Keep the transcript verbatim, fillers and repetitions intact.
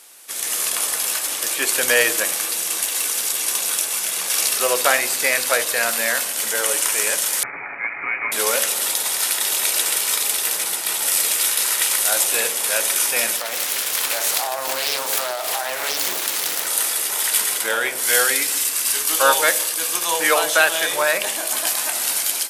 It's just amazing. Little tiny standpipe down there. You can barely see it. Do it. That's it. That's the standpipe. That's our way of uh, ironing. Very, very perfect. Old, the old-fashioned way. way.